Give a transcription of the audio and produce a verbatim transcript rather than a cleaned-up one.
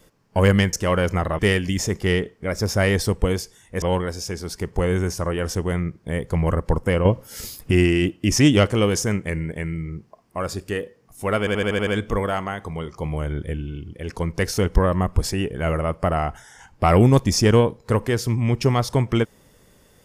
Obviamente que ahora es narrador. Él dice que gracias a eso, pues, es, gracias a eso es que puedes desarrollarse buen, eh, como reportero. Y, y sí, ya que lo ves en, en, en ahora sí que fuera de, de, de, de, del programa, como, el, como el, el, el contexto del programa, pues sí, la verdad, para, para un noticiero creo que es mucho más completo.